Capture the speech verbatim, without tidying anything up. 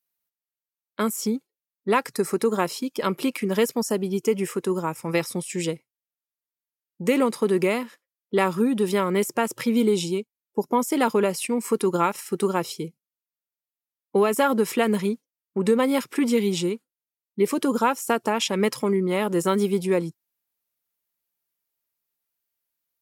Ainsi, l'acte photographique implique une responsabilité du photographe envers son sujet. Dès l'entre-deux-guerres, la rue devient un espace privilégié pour penser la relation photographe-photographié. Au hasard de flânerie ou de manière plus dirigée, les photographes s'attachent à mettre en lumière des individualités.